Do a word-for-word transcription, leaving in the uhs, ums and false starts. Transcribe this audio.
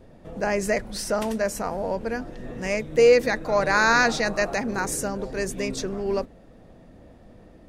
da execução dessa obra, né? Teve a coragem, a determinação do presidente Lula.